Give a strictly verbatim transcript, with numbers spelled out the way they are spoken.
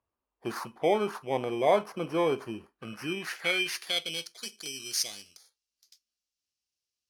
His supporters won a large majority and Jules Ferry's cabinet quickly resigned.